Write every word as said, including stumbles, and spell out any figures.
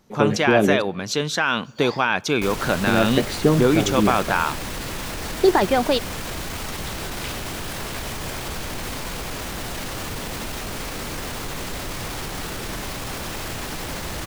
框架在我们身上，对话就有可能。刘玉秋报道。立法院会。